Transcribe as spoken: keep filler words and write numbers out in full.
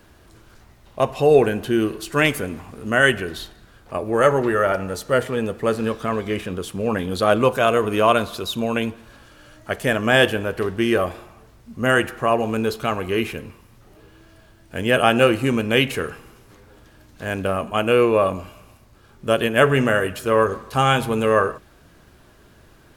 uphold and to strengthen marriages uh, wherever we are at, and especially in the Pleasant Hill congregation this morning. As I look out over the audience this morning, I can't imagine that there would be a marriage problem in this congregation. And yet I know human nature, and uh, I know um, that in every marriage there are times when there are